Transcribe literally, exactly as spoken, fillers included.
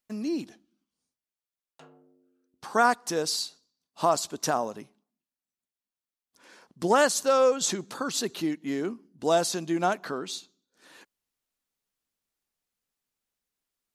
in need. Practice hospitality. Bless those who persecute you. Bless and do not curse.